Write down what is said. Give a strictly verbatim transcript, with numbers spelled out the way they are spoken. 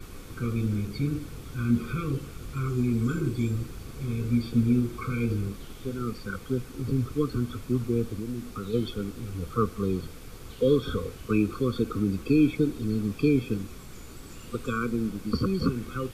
COVID nineteen, and how are we managing uh, this new crisis? General subject, it's important to put the epidemic prevention in the first place. Also, reinforce the communication and education regarding the disease and how